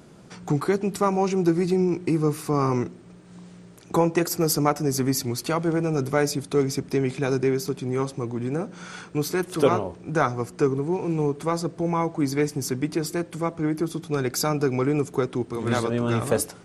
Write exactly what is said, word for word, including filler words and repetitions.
Конкретно това можем да видим и в а, контекста на самата независимост. Тя е обявена на двадесет и втори септември хиляда деветстотин и осма година, но след това... Търново. Да, в Търново, но това са по-малко известни събития. След това правителството на Александър Малинов, което управлява тогава... манифеста.